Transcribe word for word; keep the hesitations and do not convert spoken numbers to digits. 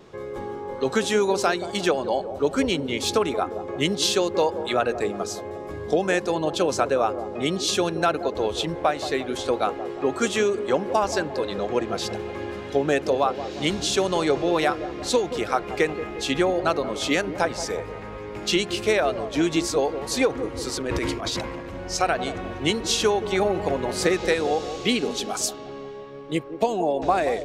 ろくじゅうごさい以上のろくにんにひとりが認知症と言われています。公明党の調査では、認知症になることを心配している人が ろくじゅうよんパーセント に上りました。公明党は認知症の予防や早期発見・治療などの支援体制、地域ケアの充実を強く進めてきました。さらに認知症基本法の制定をリードします。日本を前へ